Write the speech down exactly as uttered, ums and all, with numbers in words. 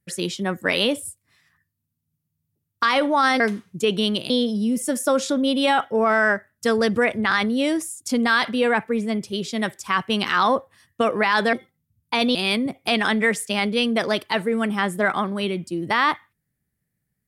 conversation of race. I want digging any use of social media or deliberate non-use to not be a representation of tapping out, but rather any in and understanding that like everyone has their own way to do that.